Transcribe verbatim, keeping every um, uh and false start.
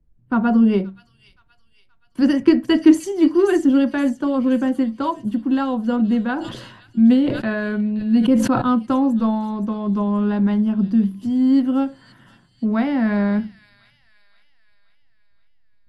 Enfin, pas de regret. Peut-être que, peut-être que si, du coup, parce que j'aurais pas le temps, j'aurais pas assez le temps. Du coup, là, on vient le débat. Mais, euh, mais qu'elle soit intense dans, dans, dans la manière de vivre. Ouais, euh,